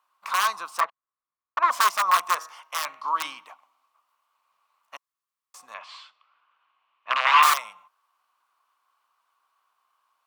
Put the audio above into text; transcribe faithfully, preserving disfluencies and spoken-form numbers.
kinds of sex. I'm going to say something like this, and greed, and business, and lying.